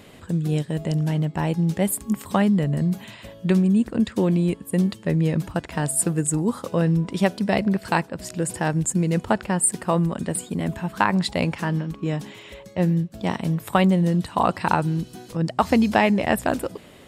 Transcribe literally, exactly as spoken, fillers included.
Premiere, denn meine beiden besten Freundinnen, Dominique und Toni, sind bei mir im Podcast zu Besuch und ich habe die beiden gefragt, ob sie Lust haben, zu mir in den Podcast zu kommen und dass ich ihnen ein paar Fragen stellen kann und wir ähm, ja einen Freundinnen-Talk haben. Und auch wenn die beiden erst mal so